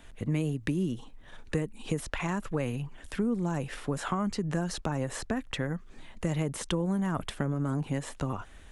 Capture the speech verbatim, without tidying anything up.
It may be that his pathway through life was haunted thus by a specter that had stolen out from among his thoughts.